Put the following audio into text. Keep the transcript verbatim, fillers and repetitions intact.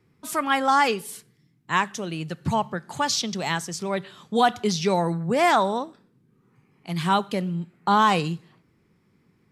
for my life? Actually, the proper question to ask is, Lord, what is your will? And how can I